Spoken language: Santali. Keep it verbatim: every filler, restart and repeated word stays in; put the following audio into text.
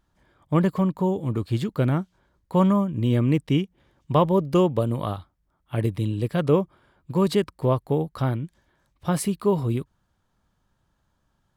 ᱚᱱᱰᱮ ᱠᱷᱚᱱ ᱠᱚ ᱚᱰᱚᱠ ᱦᱤᱡᱩᱜ ᱠᱟᱱᱟ ᱾ ᱠᱚᱱᱚ ᱱᱤᱭᱚᱢ ᱱᱤᱛᱤ ᱵᱟᱵᱚᱫ ᱫᱚ ᱵᱟᱹᱱᱩᱜ ᱟ ᱾ ᱟᱹᱰᱤᱫᱤᱱ ᱞᱮᱠᱟᱫᱚ ᱜᱚᱡᱮᱫ ᱠᱚᱣᱟᱠᱚ ᱠᱷᱟᱱ ᱯᱷᱟᱹᱥᱤ ᱠᱚ ᱦᱩᱭᱩᱜ